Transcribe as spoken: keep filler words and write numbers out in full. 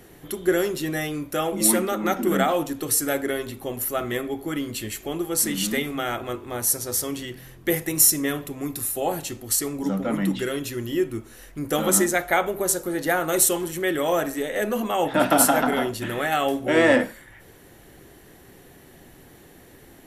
muito grande, né? Então, isso muito, é natural grande. De torcida grande como Flamengo ou Corinthians. Quando vocês uhum. têm uma, uma, uma sensação de pertencimento muito forte, por ser um grupo Exatamente. Muito grande e unido, então uhum. vocês acabam com essa coisa de, ah, nós somos os melhores. É, é normal com torcida grande, não é algo... É.